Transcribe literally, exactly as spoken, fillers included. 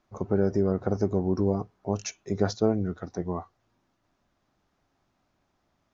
Kooperatiba elkarteko burua, hots, ikastolen elkartekoa.